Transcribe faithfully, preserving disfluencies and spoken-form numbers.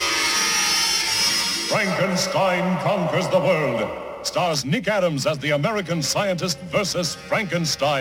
Frankenstein Conquers the World stars Nick Adams as the American scientist versus Frankenstein.